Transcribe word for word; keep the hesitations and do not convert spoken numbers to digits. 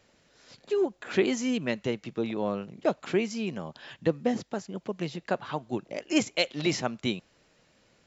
You crazy mental people you all. You're crazy you know. The best part Singapore play Cup how good. At least at least something.